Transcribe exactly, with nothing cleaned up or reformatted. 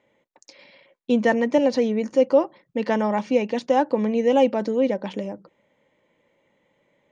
Interneten lasai ibiltzeko mekanografia ikastea komeni dela aipatu du irakasleak.